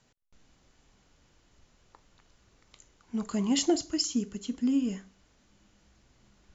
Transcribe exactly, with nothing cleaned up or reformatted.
ну конечно спаси потеплее